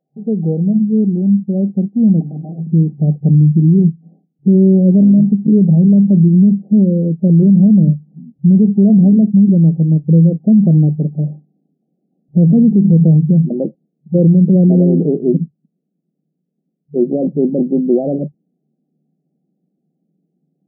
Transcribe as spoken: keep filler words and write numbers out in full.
तो गवर्नमेंट जो loan provide करती है ना के स्टार्ट करने के लिए, तो अगर मान लीजिए ढाई लाख का बिजनेस का लोन है ना, मुझे पूरा ढाई लाख नहीं जमा करना पड़ेगा, कम करना पड़ता है, ऐसा भी कुछ होता है क्या? मतलब गवर्नमेंट वाले एक बार पेपर दोबारा